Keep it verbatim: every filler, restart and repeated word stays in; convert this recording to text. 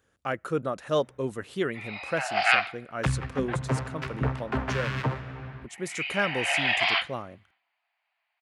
I could not help overhearing him pressing something I supposed his company upon the journey, which Mister Campbell seemed to decline.